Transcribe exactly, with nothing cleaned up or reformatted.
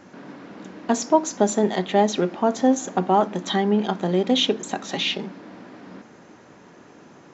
a spokesperson addressed reporters about the timing of the leadership succession